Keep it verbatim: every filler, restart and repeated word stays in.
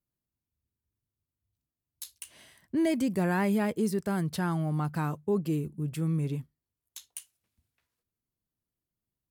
Nnedi gara ahịa ịzụta ncheanwụ maka oge uju mmiri.